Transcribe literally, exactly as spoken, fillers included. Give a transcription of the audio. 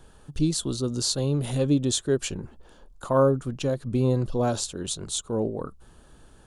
The piece was of the same heavy description, carved with Jacobean pilasters and scrollwork.